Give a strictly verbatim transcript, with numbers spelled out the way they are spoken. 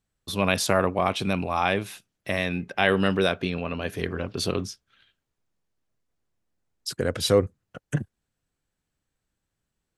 was when I started watching them live, and I remember that being one of my favorite episodes. It's a good episode.